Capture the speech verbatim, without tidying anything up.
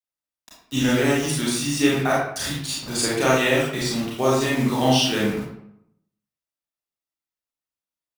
Il réalise le sixième hat-trick de sa carrière et son troisième grand chelem.